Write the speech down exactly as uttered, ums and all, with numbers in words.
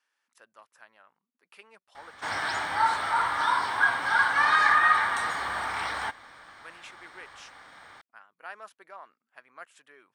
said D'Artagnan. The king apologized when he should be rich. Ah, but I must be gone, having much to do.